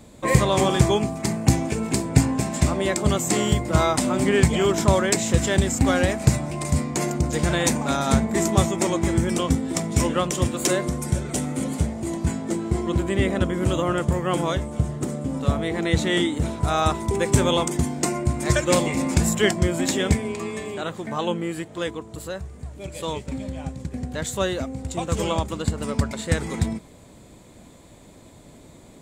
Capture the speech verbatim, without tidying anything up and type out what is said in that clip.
আসসালামু আলাইকুম। আমি এখন আছি হাঙ্গেরির গিওর শহরের শেচেন স্কোয়ারে, যেখানে ক্রিসমাস উপলক্ষে বিভিন্ন প্রোগ্রাম চলতেছে। প্রতিদিনই এখানে বিভিন্ন ধরনের প্রোগ্রাম হয়। তো আমি এখানে এসেই দেখতে পেলাম একদল স্ট্রিট মিউজিশিয়ান, তারা খুব ভালো মিউজিক প্লে করতেছে। সো দ্যাটস ওয়াই চিন্তা করলাম আপনাদের সাথে ব্যাপারটা শেয়ার করি।